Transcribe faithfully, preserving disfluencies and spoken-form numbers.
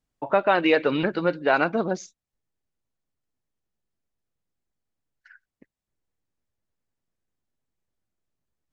मौका कहाँ दिया तुमने, तुम्हें तो जाना था बस।